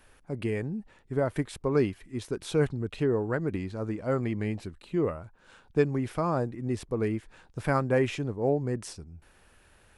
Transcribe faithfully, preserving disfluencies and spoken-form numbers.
Again, if our fixed belief is that certain material remedies are the only means of cure, then we find in this belief the foundation of all medicine.